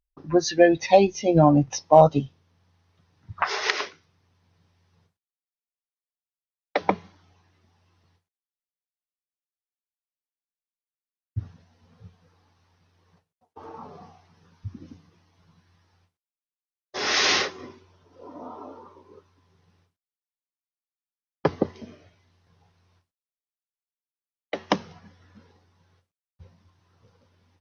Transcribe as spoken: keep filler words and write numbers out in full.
was rotating on its body.